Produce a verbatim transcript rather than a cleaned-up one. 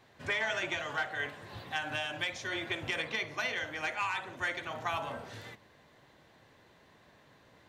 barely get a record, and then make sure you can get a gig later and be like, oh, I can break it, no problem.